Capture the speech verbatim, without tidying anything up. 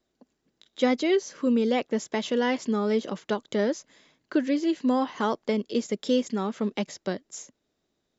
judges who may lack the specialised knowledge of doctors could receive more help than is the case now from experts